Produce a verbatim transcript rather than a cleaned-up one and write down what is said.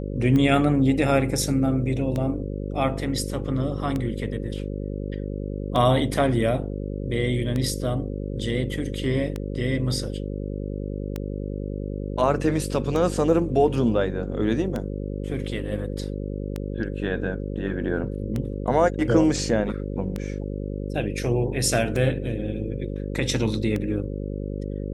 Dünyanın yedi harikasından biri olan Artemis Tapınağı hangi ülkededir? A. İtalya, B. Yunanistan, C. Türkiye, D. Mısır. Artemis Tapınağı sanırım Bodrum'daydı. Öyle değil mi? Türkiye'de, evet. Türkiye'de diye biliyorum. Hı. Ama yıkılmış yani yıkılmış. Tabii çoğu eserde e, kaçırıldı diye biliyorum.